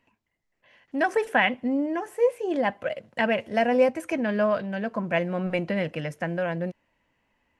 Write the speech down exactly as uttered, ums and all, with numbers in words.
No fui fan, no sé si la... pre- A ver, la realidad es que no lo, no lo compré al momento en el que lo están dorando